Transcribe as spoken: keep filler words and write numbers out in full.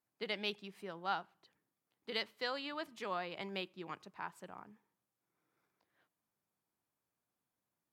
Did it make you feel loved? Did it fill you with joy and make you want to pass it on?